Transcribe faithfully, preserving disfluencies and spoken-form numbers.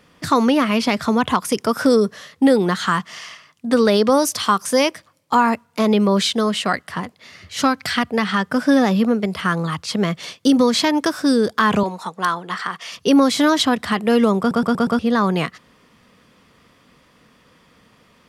เขาไม่อยากให้ใช้คำว่า toxic ก็คือหนึ่งนะคะ the labels toxic are an emotional shortcut shortcut นะคะก็คืออะไรที่มันเป็นทางลัดใช่ไหม emotion ก็คืออารมณ์ของเรานะคะ emotional shortcut โดยรวมก็ก็ก็ที่เราเนี่ย